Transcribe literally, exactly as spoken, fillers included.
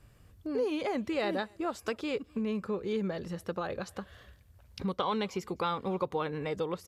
Hmm. Niin, en tiedä. Jostakin niin kuin ihmeellisestä paikasta. Mutta onneksi siis kukaan ulkopuolinen ei tullut